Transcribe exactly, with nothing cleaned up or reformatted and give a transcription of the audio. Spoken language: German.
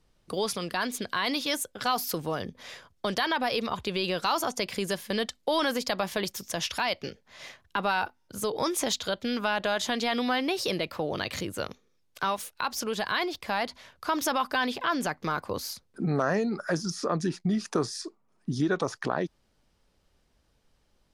Großen und Ganzen einig ist, rauszuwollen. Und dann aber eben auch die Wege raus aus der Krise findet, ohne sich dabei völlig zu zerstreiten. Aber so unzerstritten war Deutschland ja nun mal nicht in der Corona-Krise. Auf absolute Einigkeit kommt es aber auch gar nicht an, sagt Markus. Nein, es ist an sich nicht, dass jeder das Gleiche